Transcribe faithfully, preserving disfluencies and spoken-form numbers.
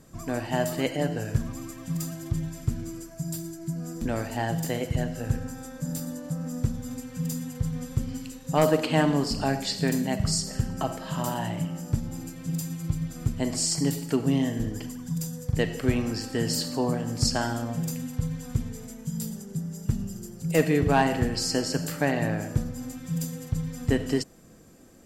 nor have they ever, nor have they ever. All the camels arch their necks up high and sniff the wind that brings this foreign sound. Every rider says a prayer that this